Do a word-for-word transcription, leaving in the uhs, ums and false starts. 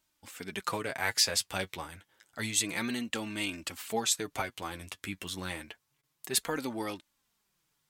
for the Dakota Access Pipeline are using eminent domain to force their pipeline into people's land. This part of the world